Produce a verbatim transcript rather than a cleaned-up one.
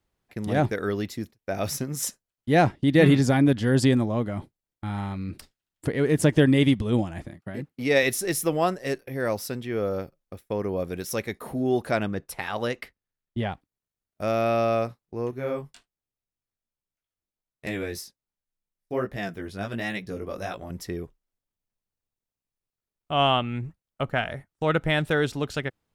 in like yeah. the early two thousands. Yeah, he did. Hmm. He designed the jersey and the logo. Um, it's like their navy blue one, I think, right? Yeah, it's it's the one. It, here, I'll send you a, a photo of it. It's like a cool kind of metallic. Yeah. Uh, logo. Anyways, Florida Panthers. And I have an anecdote about that one too. Um. Okay. Florida Panthers looks like a